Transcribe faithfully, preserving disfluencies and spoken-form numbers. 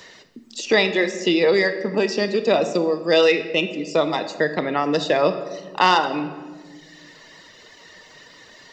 strangers to you. You're a complete stranger to us. So we're really, thank you so much for coming on the show. Um,